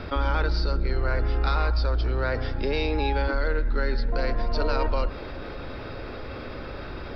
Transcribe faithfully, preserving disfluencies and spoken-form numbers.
Know how to suck it right, I taught you right. You ain't even heard of Grace Bay till I bought